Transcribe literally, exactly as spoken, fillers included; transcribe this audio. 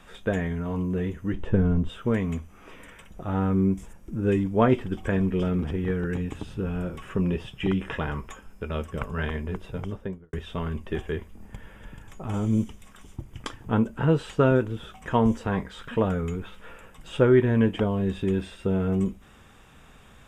down on the return swing. Um, the weight of the pendulum here is uh, from this G clamp that I've got round it, so nothing very scientific. Um, and as those contacts close, so it energizes um,